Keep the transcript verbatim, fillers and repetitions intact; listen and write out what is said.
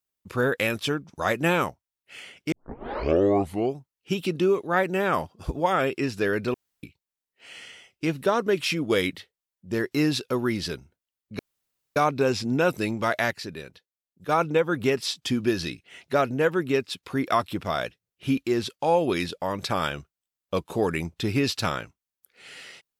prayer answered right now. If powerful, he can do it right now. Why is there a delay? If God makes you wait, there is a reason. God does nothing by accident. God never gets too busy. God never gets preoccupied. He is always on time, according to His time.